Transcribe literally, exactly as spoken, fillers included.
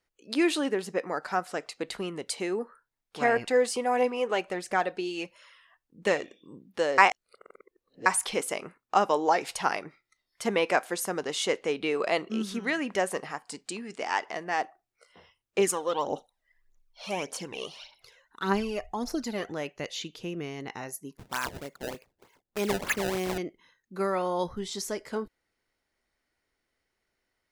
usually there's a bit more conflict between the two characters, right. You know what I mean? Like, there's got to be the the I, ass kissing of a lifetime to make up for some of the shit they do, and mm-hmm. he really doesn't have to do that, and that is a little heh to me. I also didn't like that she came in as the classic, like, innocent girl who's just like, come